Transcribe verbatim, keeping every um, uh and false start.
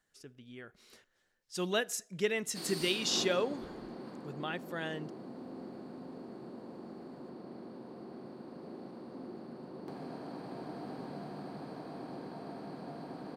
of the year. So let's get into today's show with my friend